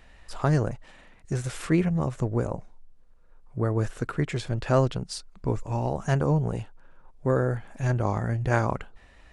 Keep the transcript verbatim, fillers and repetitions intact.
Haile is the freedom of the will, wherewith the creatures of intelligence, both all and only, were and are endowed.